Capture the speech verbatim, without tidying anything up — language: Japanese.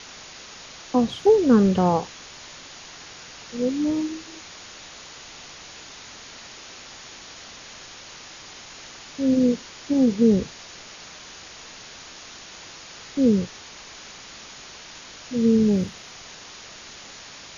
あ、そうなんだ。えー、うん、うん、うん、うん、うん。